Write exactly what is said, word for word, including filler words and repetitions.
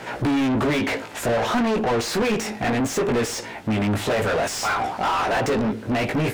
being Greek for honey or sweet, and insipidus meaning flavorless. Wow, uh, that didn't make me